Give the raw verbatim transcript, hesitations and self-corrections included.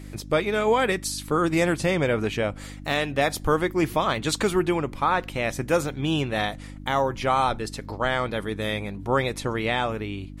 But you know what? It's for the entertainment of the show. And that's perfectly fine. Just because we're doing a podcast, it doesn't mean that our job is to ground everything and bring it to reality